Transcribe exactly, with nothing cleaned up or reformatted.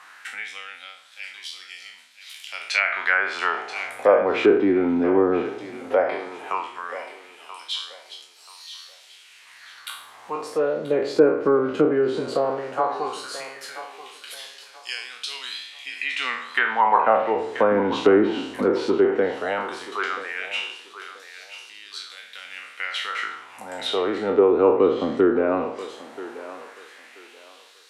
When he's learning how angles of the game, how to tackle guys that are a lot more shifty than they were back in Hillsboro. What's the next step for Toby Osensami? How close is he to? Yeah, you know, Toby, he, he's doing getting more and more comfortable playing in space. That's the big thing for him because he plays on the edge. He is a dynamic pass rusher, and so he's going to be able to help us on third down.